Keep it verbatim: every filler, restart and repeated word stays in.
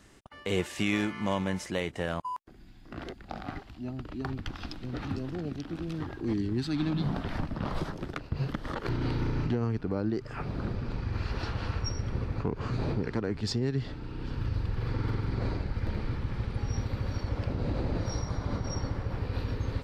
A few moments later. Yang yang yang yang tu yang kita tu. Weh, biasa gila ni. Jom kita balik. Oh, nak kena ke sini tadi.